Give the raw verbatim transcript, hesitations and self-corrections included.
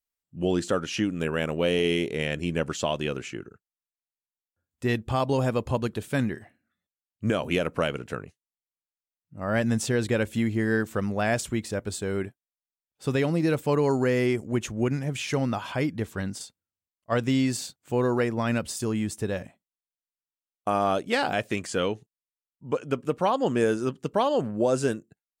Woolley started shooting, they ran away, and he never saw the other shooter. Did Pablo have a public defender? No, he had a private attorney. All right, and then Sarah's got a few here from last week's episode. So they only did a photo array which wouldn't have shown the height difference. Are these photo array lineups still used today? Uh, yeah, I think so. But the the problem is, the problem wasn't